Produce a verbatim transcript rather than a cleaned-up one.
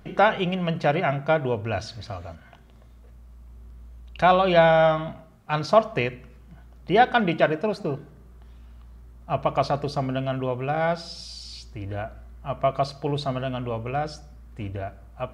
Kita ingin mencari angka dua belas misalkan. Kalau yang unsorted, dia akan dicari terus tuh. Apakah satu sama dengan dua belas? Tidak. Apakah sepuluh sama dengan dua belas? Tidak.